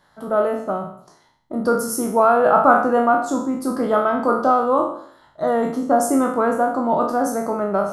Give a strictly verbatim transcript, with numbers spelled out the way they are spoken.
naturaleza. Entonces igual, aparte de Machu Picchu que ya me han contado, eh, quizás sí me puedes dar como otras recomendaciones.